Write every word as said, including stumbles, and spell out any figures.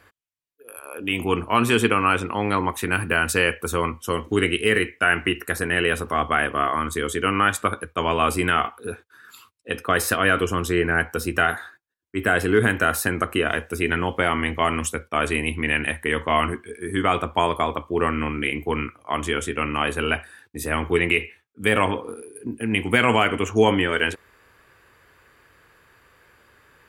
niin kuin ansiosidonnaisen ongelmaksi nähdään se, että se on, se on kuitenkin erittäin pitkä se neljäsataa päivää ansiosidonnaista, että tavallaan siinä, että kai se ajatus on siinä, että sitä pitäisi lyhentää sen takia, että siinä nopeammin kannustettaisiin ihminen ehkä, joka on hy- hyvältä palkalta pudonnut niin kuin ansiosidonnaiselle, niin se on kuitenkin vero, niin kuin verovaikutus huomioiden